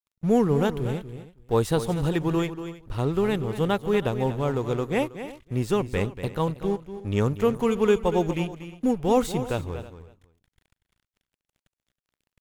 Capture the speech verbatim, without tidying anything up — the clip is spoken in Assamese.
মোৰ ল'ৰাটোৱে পইচা চম্ভালিবলৈ ভালদৰে নজনাকৈয়ে ডাঙৰ হোৱাৰ লগে লগে নিজৰ বেংক একাউণ্টটো নিয়ন্ত্ৰণ কৰিবলৈ পাব বুলি মোৰ বৰ চিন্তা হয়।